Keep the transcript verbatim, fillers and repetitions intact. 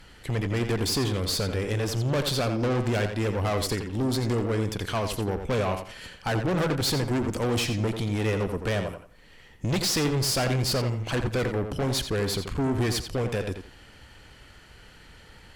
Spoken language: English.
committee made their decision on Sunday, and as much as I loathe the idea of Ohio State losing their way into the college football playoff, I one hundred percent agree with O S U making it in over Bama. Nick Saban citing some hypothetical point spreads to prove his point that the